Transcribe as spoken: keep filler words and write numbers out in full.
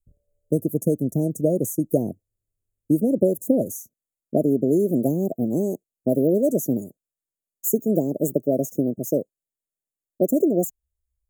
Thank you for taking time today to seek God. You've made a brave choice, whether you believe in God or not, whether you're religious or not. Seeking God is the greatest human pursuit. We're taking the risk